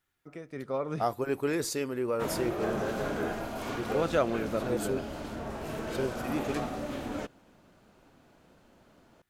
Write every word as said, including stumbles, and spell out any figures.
Che ti ricordi? Ah, quelli, quelli sì, mi ricordo, sì, quelli. Come facciamo a morire tardi? Sì, sì, ti dico,